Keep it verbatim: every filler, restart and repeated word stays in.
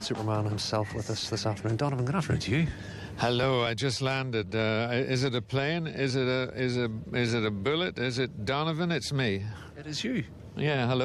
Superman himself with us this afternoon. Donovan, good afternoon to you. Hello, I just landed. Uh, is it a plane? Is it a is a is it a bullet? Is it Donovan? It's me. It is you. Yeah, hello.